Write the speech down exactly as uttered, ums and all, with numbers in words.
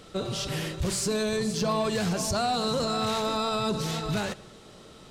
حسین جای حسن و